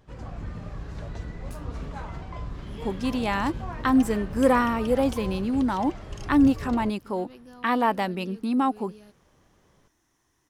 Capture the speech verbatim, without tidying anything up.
भगिरिया आंजों गोरायै रायज्लायनायनि उनाव आंनि खामानिखौ आलादा बेंकनि मावख'